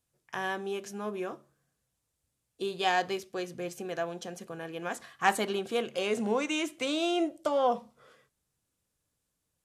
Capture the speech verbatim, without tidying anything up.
a mi exnovio y ya después ver si me daba un chance con alguien más, a serle infiel. Es muy distinto.